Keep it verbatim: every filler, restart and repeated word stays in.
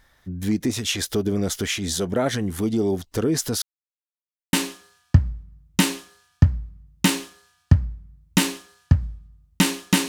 дві тисячі сто дев'яносто шість зображень виділив триста